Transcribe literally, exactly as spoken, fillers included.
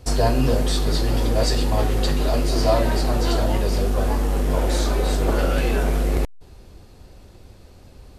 Standard, deswegen lasse ich mal den Titel anzusagen, das kann sich dann jeder selber aussuchen.